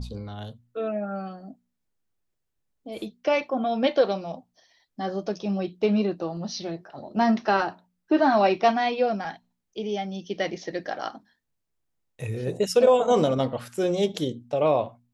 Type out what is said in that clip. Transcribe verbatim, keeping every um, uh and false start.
しれない。うんで一回このメトロの謎解きも行ってみると面白いかも。なんか普段は行かないようなエリアに行けたりするから。えー、えそれは何だろう、なんか普通に駅行ったら